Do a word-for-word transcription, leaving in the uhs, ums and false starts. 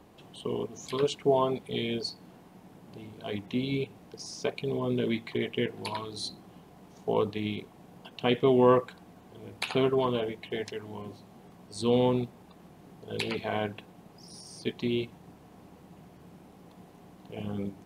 So the first one is the I D. The second one that we created was for the type of work, and the third one that we created was zone, and we had city, and